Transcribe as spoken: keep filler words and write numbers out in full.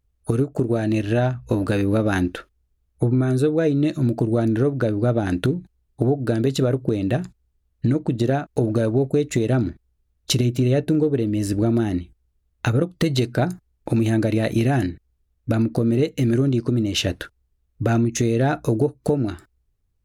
orikurwanirira obugabe bw'abantu. Obumanzi obu aine omu kurwanirira obugabe bw'abantu obw'okugamba eki barikwenda n'okugira obugabe bw'okwecweramu kireetiire yatunga oburemeezi bw'amaani. Abarikutegyeka omu ihanga rya Iran bamukomire emirundi ikumi n'eshatu, bamucwera ogw'okukomwa